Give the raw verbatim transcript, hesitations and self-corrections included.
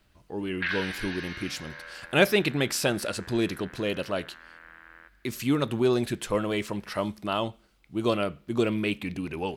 or we're going through with impeachment. And I think it makes sense as a political play that, like, if you're not willing to turn away from Trump now, we're gonna we're gonna make you do the vote.